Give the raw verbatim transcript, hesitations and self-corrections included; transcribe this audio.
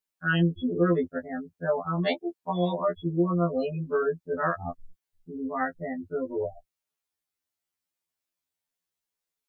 time too early for him, so I'll make a call or two on the ladybirds birds that are up to our Vancouver.